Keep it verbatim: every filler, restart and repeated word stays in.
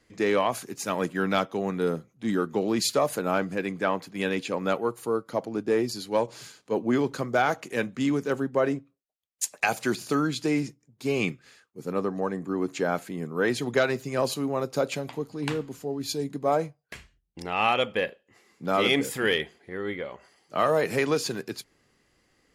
day off. It's not like you're not going to do your goalie stuff, and I'm heading down to the N H L Network for a couple of days as well. But we will come back and be with everybody after Thursday's game with another Morning Brew with Jaffe and Razor. We got anything else we want to touch on quickly here before we say goodbye? Not a bit. Not Game a bit. three. Here we go. All right. Hey, listen, it's